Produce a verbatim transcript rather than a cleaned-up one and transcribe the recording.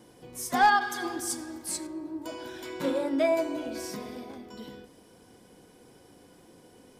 It stopped until two, and then he said,